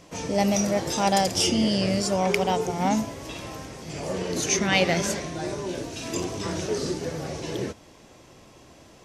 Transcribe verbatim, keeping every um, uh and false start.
lemon ricotta cheese or whatever. Let's try this.